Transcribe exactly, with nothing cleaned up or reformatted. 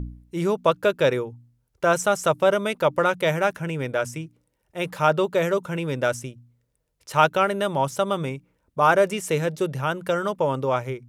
इहो पक करियो त असां सफ़र में कपड़ा कहिड़ा खणी वेंदासीं ऐं खाधो कहिड़ो खणी वेंदासीं, छाकाणि इन मौसम में ॿार जी सिहत जो ध्यान करणो पवंदो आहे।